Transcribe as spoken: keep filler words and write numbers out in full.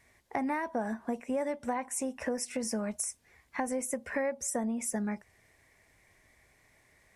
Annaba, like the other Black Sea coast resorts, has a superb sunny summer.